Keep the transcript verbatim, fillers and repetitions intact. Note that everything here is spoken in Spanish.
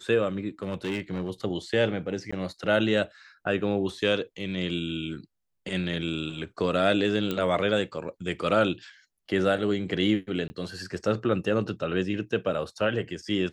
buceo. A mí, como te dije, que me gusta bucear. Me parece que en Australia hay como bucear en el, en el coral, es en la barrera de, cor- de coral, que es algo increíble. Entonces, es que estás planteándote tal vez irte para Australia, que sí, es